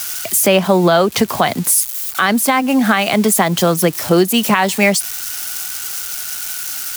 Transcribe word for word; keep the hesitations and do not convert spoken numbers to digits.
say hello to Quince. I'm snagging high-end essentials like cozy cashmere